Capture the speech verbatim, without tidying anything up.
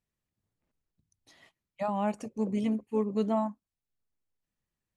Ya artık bu bilim kurgudan